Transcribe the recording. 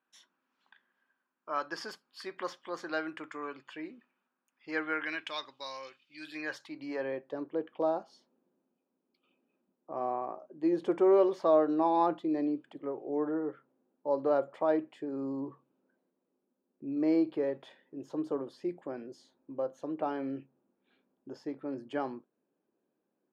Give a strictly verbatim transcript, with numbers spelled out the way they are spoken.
Uh, this is C plus plus eleven tutorial three. Here we're going to talk about using stdarray template class. Uh, these tutorials are not in any particular order, although I've tried to make it in some sort of sequence, but sometimes the sequence jump.